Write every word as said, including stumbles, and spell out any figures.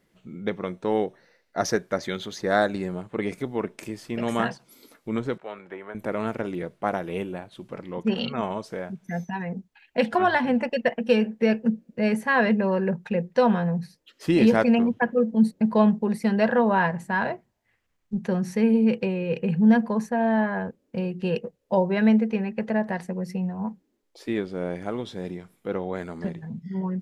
de pronto aceptación social y demás, porque es que, ¿por qué si no más Exacto. uno se pondría a inventar una realidad paralela, súper loca? Sí, No, o sea, exactamente. Es como la gente que, te- que te- te- ¿sabes? Lo- los cleptómanos. sí, Ellos tienen exacto. esta compuls- compulsión de robar, ¿sabes? Entonces, eh, es una cosa eh, que obviamente tiene que tratarse, pues si no, Sí, o sea, es algo serio. Pero bueno, Mary, claro, muy